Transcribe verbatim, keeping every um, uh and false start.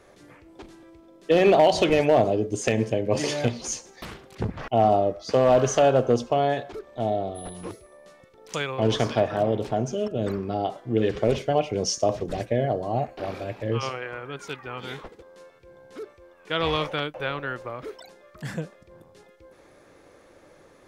In also game one, I did the same thing both yeah. games. Uh, so I decided at this point, um, I'm just gonna play hella defensive and not really approach very much. We're gonna stuff with back air a lot, a lot of back airs. Oh yeah, that's a downer. Gotta love that downer buff.